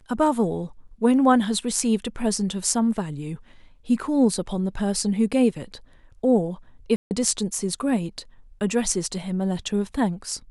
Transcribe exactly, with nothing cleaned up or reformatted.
Above all, when one has received a present of some value, he calls upon the person who gave it, or, if the distance is great, addresses to him a letter of thanks.